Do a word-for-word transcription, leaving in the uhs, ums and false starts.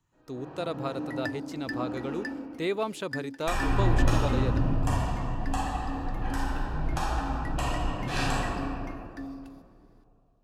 ಉತ್ತರ ಭಾರತದ ಹೆಚ್ಚಿನ ಭಾಗಗಳು ತೇವಾಂಶಭರಿತ ಉಪ ಉಷ್ಣವಲಯದ